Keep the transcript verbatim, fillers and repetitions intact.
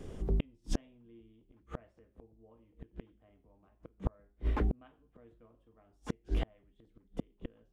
insanely impressive for what you could be paying for a MacBook Pro. The MacBook Pro's got up to around six K, which is ridiculous.